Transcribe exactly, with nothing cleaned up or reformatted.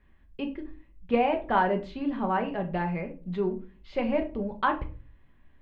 ਇੱਕ ਗ਼ੈਰ ਕਾਰਜਸ਼ੀਲ ਹਵਾਈ ਅੱਡਾ ਹੈ ਜੋ ਸ਼ਹਿਰ ਤੋਂ ਅੱਠ